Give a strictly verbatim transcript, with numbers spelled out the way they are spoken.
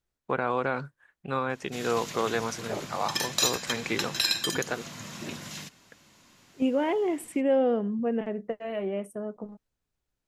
Por ahora no he tenido problemas en el trabajo, todo tranquilo. ¿Tú qué tal? Igual ha sido, bueno, ahorita ya he estado como